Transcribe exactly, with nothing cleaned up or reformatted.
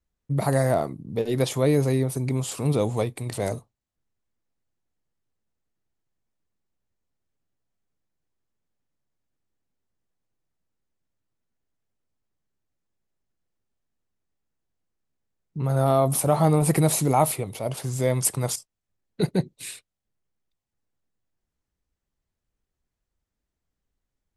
بحاجة بعيدة شوية زي مثلا جيم اوف ثرونز أو فايكنج فعلا. ما أنا بصراحة أنا ماسك نفسي بالعافية، مش عارف إزاي أمسك نفسي.